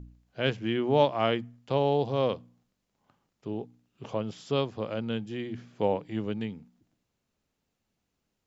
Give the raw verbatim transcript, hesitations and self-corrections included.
As we walked, I told her to conserve her energy for evening.